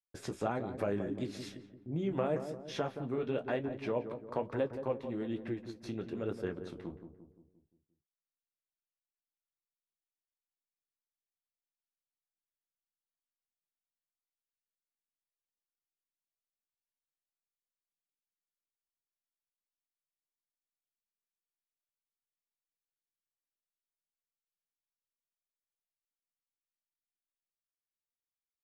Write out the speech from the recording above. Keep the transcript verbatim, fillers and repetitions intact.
es zu sagen, weil ich niemals schaffen würde, einen Job komplett kontinuierlich durchzuziehen und immer dasselbe zu tun.